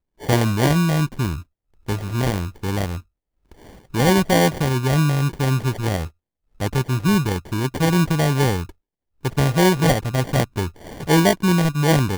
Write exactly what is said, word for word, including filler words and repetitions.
Psalm one nineteen, verses nine to eleven. Wherewithal shall a young man cleanse his way? By taking heed thereto according to thy word. With my whole heart have I sought thee. O let me not wander